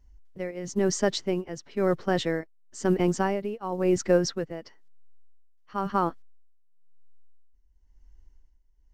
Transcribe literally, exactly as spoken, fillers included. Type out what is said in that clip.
There is no such thing as pure pleasure, some anxiety always goes with it. Ha ha.